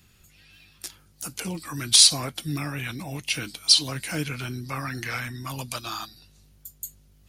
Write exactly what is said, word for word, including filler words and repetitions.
The pilgrimage site Marian Orchard is located in Barangay Malabanan.